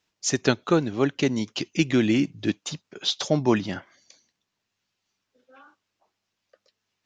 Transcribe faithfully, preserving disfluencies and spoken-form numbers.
C'est un cône volcanique égueulé de type strombolien.